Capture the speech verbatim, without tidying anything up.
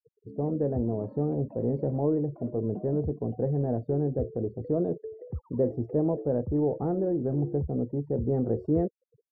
son de la innovación en experiencias móviles, comprometiéndose con tres generaciones de actualizaciones del sistema operativo Android. Vemos que esta noticia es bien reciente,